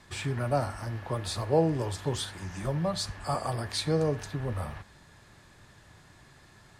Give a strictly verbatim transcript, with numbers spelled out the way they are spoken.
Funcionarà en qualsevol dels dos idiomes a elecció del tribunal.